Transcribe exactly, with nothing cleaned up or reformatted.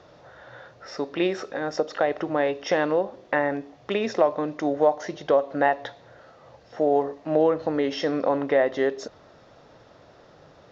So please uh, subscribe to my channel, and please log on to voxyg dot net for more information on gadgets.